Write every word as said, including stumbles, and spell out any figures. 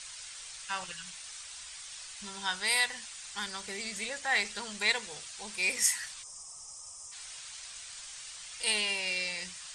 Ah, bueno. Vamos a ver. Ah, no, qué difícil está esto. ¿Es un verbo o qué es? Eh,